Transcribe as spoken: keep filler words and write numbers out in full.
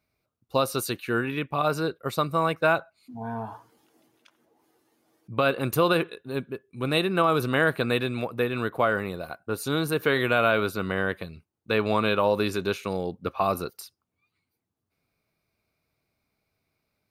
plus a security deposit or something like that. Wow. But until they, when they didn't know I was American, they didn't they didn't require any of that. But as soon as they figured out I was an American, they wanted all these additional deposits.